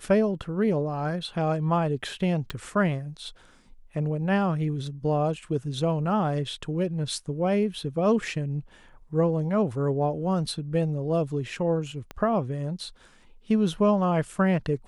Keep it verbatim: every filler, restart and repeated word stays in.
failed to realize how it might extend to France, and when now he was obliged with his own eyes to witness the waves of ocean rolling over what once had been the lovely shores of Provence, he was well nigh frantic